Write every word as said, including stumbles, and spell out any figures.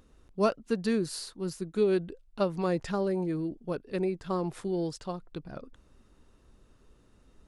What the deuce was the good of my telling you what any tomfools talked about?